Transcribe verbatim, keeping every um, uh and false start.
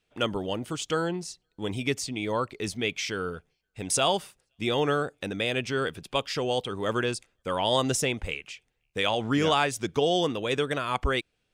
number one for Stearns when he gets to New York is make sure himself, the owner, and the manager, if it's Buck Showalter, whoever it is, they're all on the same page. They all realize yeah. the goal and the way they're going to operate.